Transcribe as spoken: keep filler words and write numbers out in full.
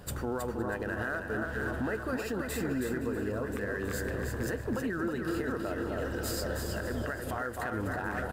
It's probably not going to happen. My question to everybody out there is, does anybody really care about any of this? Uh, Brett Favre coming back.